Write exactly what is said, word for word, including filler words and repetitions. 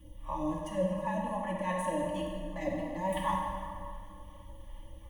ขอเชิญลูกค้าดูบริการเสริมอีกแบบหนึ่งได้ค่ะ